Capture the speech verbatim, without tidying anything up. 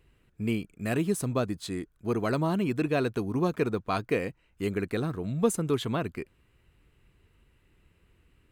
நீ நறைய சம்பாதிச்சு ஒரு வளமான எதிர்காலத்த உருவாக்கறத பாக்க எங்களுக்கெல்லாம் ரொம்ப சந்தோஷமா இருக்கு.